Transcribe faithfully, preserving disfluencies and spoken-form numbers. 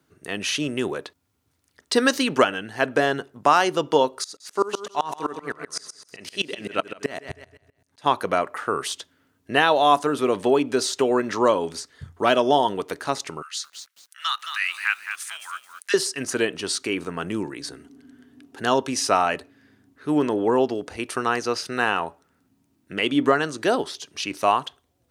and she knew it. Timothy Brennan had been By the Book's first author appearance, and he'd ended up dead. Talk about cursed. Now authors would avoid this store in droves, right along with the customers. Not that they hadn't before. This incident just gave them a new reason. Penelope sighed. Who in the world will patronize us now? Maybe Brennan's ghost, she thought.